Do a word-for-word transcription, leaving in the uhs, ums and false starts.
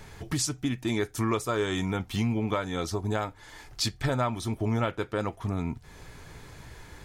오피스 빌딩에 둘러싸여 있는 빈 공간이어서 그냥 집회나 무슨 공연할 때 빼놓고는